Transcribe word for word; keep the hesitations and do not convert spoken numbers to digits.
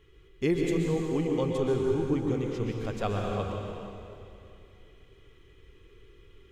এর জন্য ওই অঞ্চলের ভূবৈজ্ঞানিক সমীক্ষা চালানো হবে।